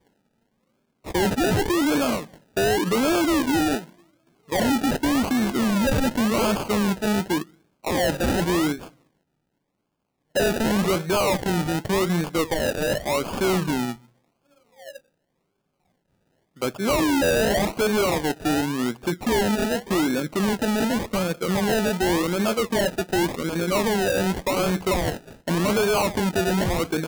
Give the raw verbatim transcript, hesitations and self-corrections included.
another classification and another inspiring song, and another out into the north, and